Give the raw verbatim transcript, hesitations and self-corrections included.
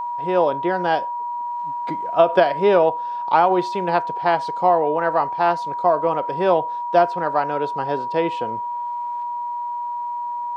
hill, and during that, up that hill, I always seem to have to pass a car. Well, whenever I'm passing a car going up the hill, that's whenever I notice my hesitation.